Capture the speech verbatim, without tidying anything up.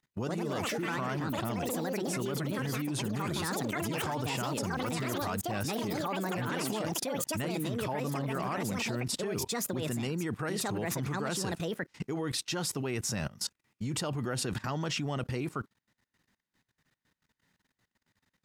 Whether you like true crime or comedy, celebrity interviews or news, you call the shots on What's in Your Podcast here. And guess what? Now you can call them on your auto insurance too with the Name Your Price tool from Progressive. It works just the way it sounds. You tell Progressive how much you want to pay for